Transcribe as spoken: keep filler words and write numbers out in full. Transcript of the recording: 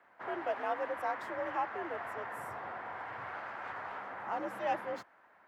But now that it's actually happened, it's, it's honestly, I feel